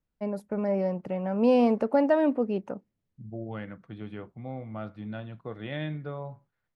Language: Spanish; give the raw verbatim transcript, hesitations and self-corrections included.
Menos promedio de entrenamiento. Cuéntame un poquito. Bueno, pues yo llevo como más de un año corriendo.